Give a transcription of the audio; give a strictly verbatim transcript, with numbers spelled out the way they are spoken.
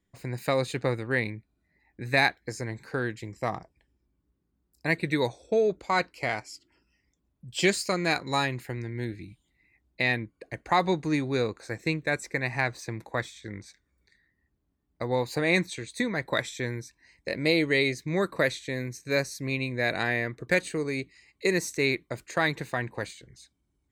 in the Fellowship of the Ring, that is an encouraging thought. And I could do a whole podcast just on that line from the movie. And I probably will, because I think that's going to have some questions. Well, some answers to my questions that may raise more questions, thus meaning that I am perpetually in a state of trying to find questions.